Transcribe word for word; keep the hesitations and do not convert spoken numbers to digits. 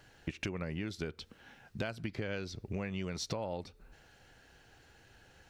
H two when I used it. That's because when you installed